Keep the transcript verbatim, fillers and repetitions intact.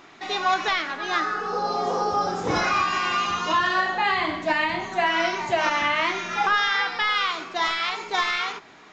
电风扇好不好？花瓣转转转。